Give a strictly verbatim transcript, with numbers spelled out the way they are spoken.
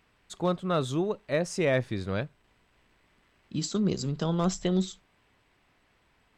quanto no azul, S Fs, não é? Isso mesmo. Então, nós temos